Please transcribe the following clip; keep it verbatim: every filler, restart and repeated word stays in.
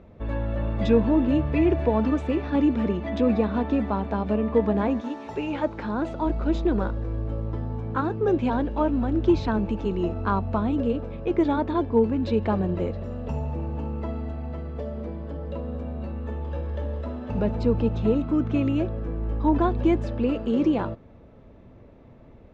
जो होगी पेड़ पौधों से हरी भरी, जो यहाँ के वातावरण को बनाएगी बेहद खास और खुशनुमा। आत्म ध्यान और मन की शांति के लिए आप पाएंगे एक राधा गोविंद जी का मंदिर। बच्चों के खेल कूद के लिए होगा किड्स प्ले एरिया।